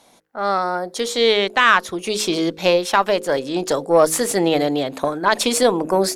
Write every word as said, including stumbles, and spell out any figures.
呃，就是大厨具其实陪消费者已经走过四十年的年头。那其实我们公司